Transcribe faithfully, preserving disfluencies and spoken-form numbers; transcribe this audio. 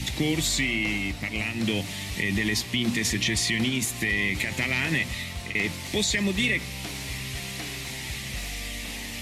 scorsi, parlando eh, delle spinte secessioniste catalane, eh, possiamo dire